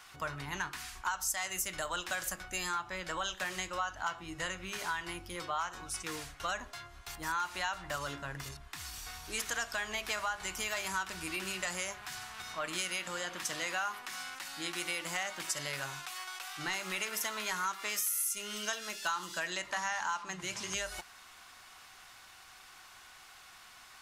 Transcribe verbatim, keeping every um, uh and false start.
ऊपर में, है ना। आप शायद इसे डबल कर सकते हैं। यहाँ पे डबल करने के बाद आप इधर भी आने के बाद उसके ऊपर यहाँ पे आप डबल कर दें। इस तरह करने के बाद देखिएगा यहाँ पे ग्रीन ही रहे और ये रेड हो जाए तो चलेगा, ये भी रेड है तो चलेगा। मैं मेरे विषय में यहाँ पे सिंगल में काम कर लेता है। आप में देख लीजिएगा